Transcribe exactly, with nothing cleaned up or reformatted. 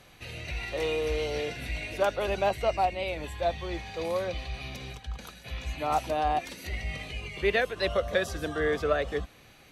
Hey, Stepper, they messed up my name. It's definitely Thor. It's not that. It'd be dope if they put coasters in Brewers or like your